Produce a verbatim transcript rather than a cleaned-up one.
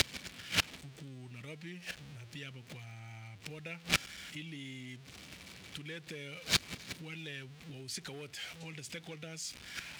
huku Nairobi na pia hapo kwa boda, ili tulete wale wahusika wote, all the stakeholders